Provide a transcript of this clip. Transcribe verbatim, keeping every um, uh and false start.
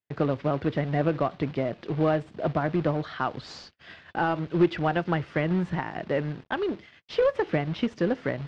of wealth, which I never got to get, was a Barbie doll house, um, which one of my friends had. And I mean, she was a friend. She's still a friend.